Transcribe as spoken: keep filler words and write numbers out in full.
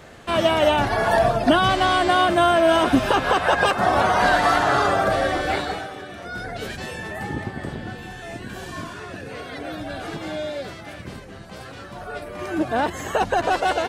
Yeah, yeah. No, no, no, no, no. Ha ha ha ha!